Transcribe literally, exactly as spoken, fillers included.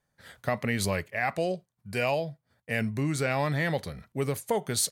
Companies like Apple, Dell, and Booz Allen Hamilton, with a focus